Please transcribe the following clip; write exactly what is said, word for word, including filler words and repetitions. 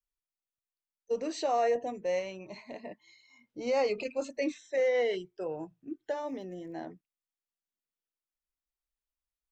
Tudo jóia também. E aí, o que que você tem feito? Então, menina.